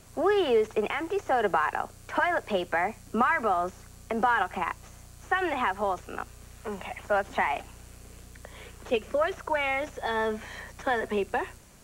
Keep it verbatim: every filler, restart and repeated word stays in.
We used an empty soda bottle, toilet paper, marbles, and bottle caps. Some that have holes in them. Okay, so let's try it. Take four squares of toilet paper.